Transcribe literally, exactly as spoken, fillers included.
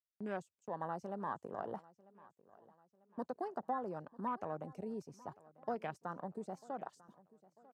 myös suomalaisille maatiloille. Mutta kuinka paljon maatalouden kriisissä oikeastaan on kyse sodasta?